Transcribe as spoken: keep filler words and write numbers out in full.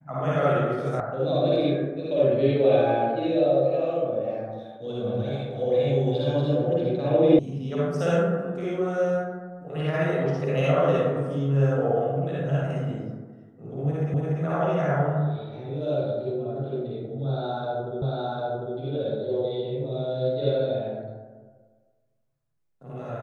Hông mới coi review sơ sảnh. Đúng rồi, mấy cái cái coi review à, chứ, ơ, cái đó rồi làm "Ôi, mà thấy bộ này hay, ủa, sao sao bộ đó nhiều coi?" Thì thì ông sếp cũng kêu, ơ, bộ này hay, ủa, thì nghe nói về bộ phim, ơ, bộ ông quyết định hết hay gì? Cũng cũng có cũng có tiếng nói với nhau. Hay á, nói chung là nói chung thì cũng, a, cũng, a, cũng chủ yếu là vô đây để mà chơi thôi à. Đúng rồi.